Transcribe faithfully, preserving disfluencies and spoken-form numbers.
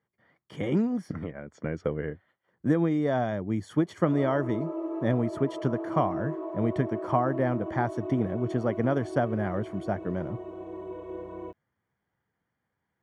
Kings? Yeah, it's nice over here. Then we uh, we switched from the R V, and we switched to the car, and we took the car down to Pasadena, which is like another seven hours from Sacramento.